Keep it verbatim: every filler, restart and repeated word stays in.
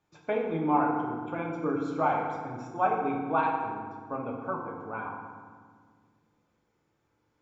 It's faintly marked with transverse stripes and slightly flattened from the perfect round.